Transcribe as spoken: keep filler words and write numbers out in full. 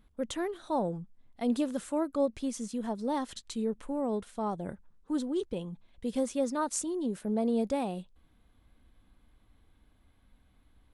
Return home and give the four gold pieces you have left to your poor old father, who is weeping because he has not seen you for many a day."